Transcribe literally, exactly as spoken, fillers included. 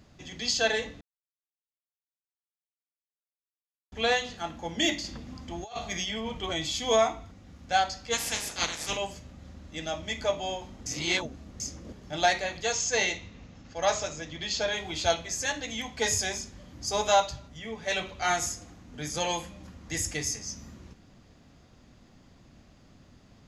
the judiciary pledge and commit to work with you to ensure that cases are resolved in amicable ways. And like I've just said, for us as the judiciary, we shall be sending you cases so that you help us resolve these cases.